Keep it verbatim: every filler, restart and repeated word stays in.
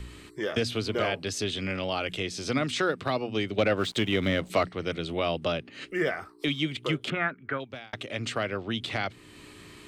Yeah, this was a no. bad decision in a lot of cases. And I'm sure it probably, whatever studio may have fucked with it as well. But yeah, you but, you can't go back and try to recap